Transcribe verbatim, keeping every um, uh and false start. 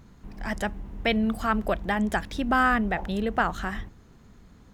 อาจจะเป็นความกดดันจากที่บ้านแบบนี้หรือเปล่าคะ